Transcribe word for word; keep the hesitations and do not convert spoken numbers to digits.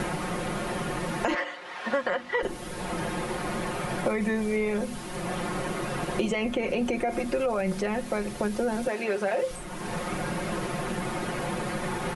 Ay, Dios mío. ¿Y ya en qué, en qué capítulo van ya? ¿Cuántos han salido, sabes?